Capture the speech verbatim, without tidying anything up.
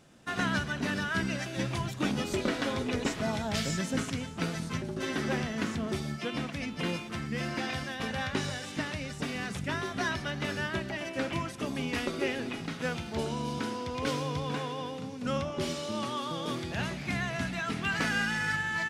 Mañana que te busco y no sé dónde estás. Te necesito sin tus besos, yo no vivo de ganar a las caricias. Cada mañana que te busco, mi ángel de amor. No, ángel de amor.